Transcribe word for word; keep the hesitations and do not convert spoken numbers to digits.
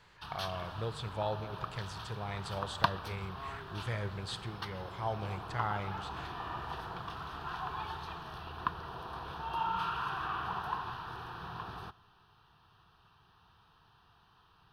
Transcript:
uh, Milt's involvement with the Kensington Lions All-Star Game. We've had him in studio how many times.